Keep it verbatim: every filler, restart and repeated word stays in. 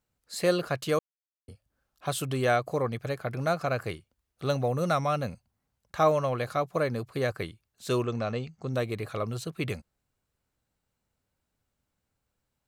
Cell खाथियाव हासुदैया खर'निफ्राय खारदोंना खाराखै, लोंबावनो नामा नों, टाउनाव लेखा फरायनो फैयाखै जौ लोंनानै गुन्दागिरि खालामनोसो फैदों?